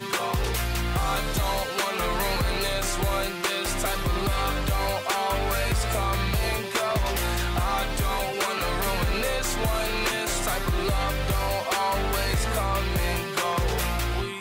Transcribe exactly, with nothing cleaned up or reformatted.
I don't wanna ruin this one. This type of love don't always come and go. I don't wanna ruin this one. This type of love don't always come and go.